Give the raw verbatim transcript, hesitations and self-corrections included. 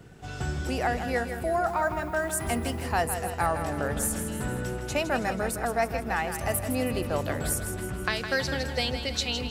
We are here for our members and because of our members. Chamber members are recognized as community builders. I first want to thank the Chamber